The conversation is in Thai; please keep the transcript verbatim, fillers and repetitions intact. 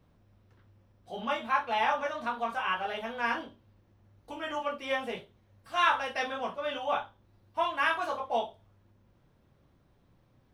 ผมไม่พักแล้วไม่ต้องทำความสะอาดอะไรทั้งนั้นคุณไปดูบนเตียงสิคราบอะไรเต็มไปหมดก็ไม่รู้อ่ะห้องน้ำก็สกปรก